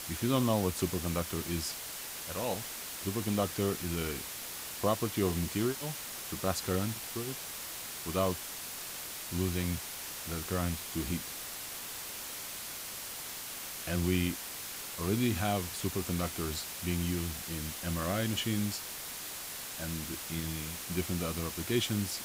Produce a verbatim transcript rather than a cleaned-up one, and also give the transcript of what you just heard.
If you don't know what superconductor is at all, superconductor is a property of material to pass current through it without losing the current to heat. And we already have superconductors being used in M R I machines and in different other applications